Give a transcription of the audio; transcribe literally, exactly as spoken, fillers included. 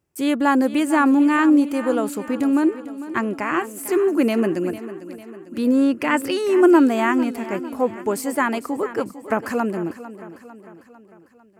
जेब्लानो बे जामुंआ आंनि टेबोलाव सौफैदोंमोन, आं गाज्रि मुगैनाय मोनदोंमोन। बिनि गाज्रि मोनामनाया आंनि थाखाय खब'से जानायखौबो गोब्राब खालामदोंमोन।